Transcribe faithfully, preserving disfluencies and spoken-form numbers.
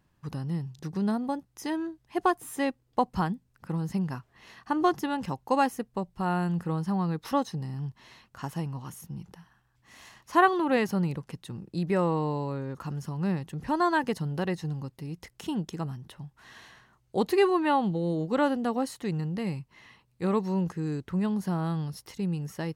보다는 누구나 한 번쯤 해봤을 법한 그런 생각, 한 번쯤은 겪어봤을 법한 그런 상황을 풀어주는 가사인 것 같습니다. 사랑 노래에서는 이렇게 좀 이별 감성을 좀 편안하게 전달해주는 것들이 특히 인기가 많죠. 어떻게 보면 뭐 오그라든다고 할 수도 있는데 여러분 그 동영상 스트리밍 사이트